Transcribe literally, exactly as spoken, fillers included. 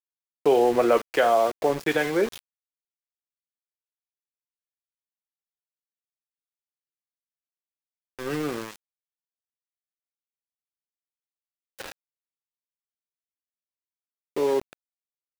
तो मतलब क्या कौन सी लैंग्वेज? हम्म तो